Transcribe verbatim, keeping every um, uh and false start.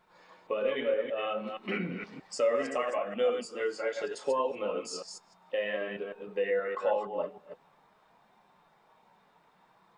But anyway, um, so I was talking about nodes. There's actually twelve nodes, and they're called like